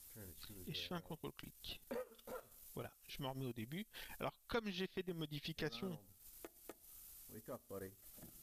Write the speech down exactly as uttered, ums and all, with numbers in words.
et je fais un contrôle-clic. Voilà, je me remets au début. Alors, comme j'ai fait des modifications... Wake up, buddy.